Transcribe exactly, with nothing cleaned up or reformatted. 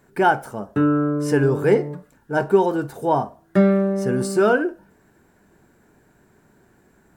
quatre, c'est le Ré. La corde trois, c'est le Sol.